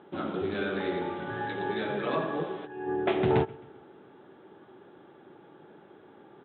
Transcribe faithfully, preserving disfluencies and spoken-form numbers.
tanto liga de, de comida de trabajo.